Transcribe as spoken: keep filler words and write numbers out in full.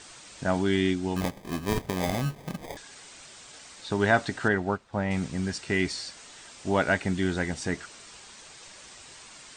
Now we will make a vertical line. So we have to create a work plane. In this case, what I can do is I can say